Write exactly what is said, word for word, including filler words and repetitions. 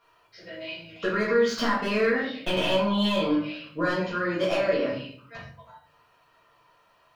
The rivers Tiber and Aniene run through the area.